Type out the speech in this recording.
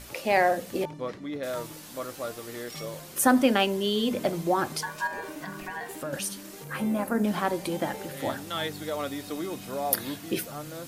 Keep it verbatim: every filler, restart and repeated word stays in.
care. But we have butterflies over here, so something I need and want first. I never knew how to do that before. Nice, we got one of these, so we will draw rupees on this.